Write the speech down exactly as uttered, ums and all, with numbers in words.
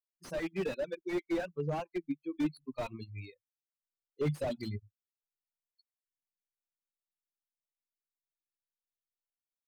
Decided है ना मेरे को एक यार बाजार के बीचों बीच दुकान मिल गई है एक साल के लिए।